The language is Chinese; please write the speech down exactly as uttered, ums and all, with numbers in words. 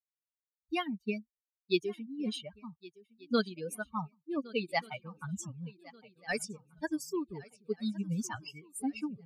第二天，也就是一月十号，诺第留斯号又可以在海中航行了，而且它的速度不低于每小时三十五